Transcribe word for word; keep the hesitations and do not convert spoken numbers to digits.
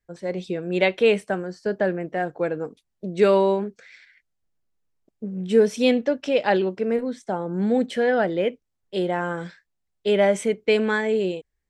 Sergio, mira que estamos totalmente de acuerdo. Yo, yo siento que algo que me gustaba mucho de ballet era, era ese tema